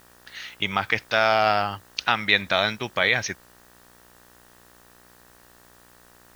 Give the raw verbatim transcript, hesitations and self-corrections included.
Y más que está ambientada en tu país, así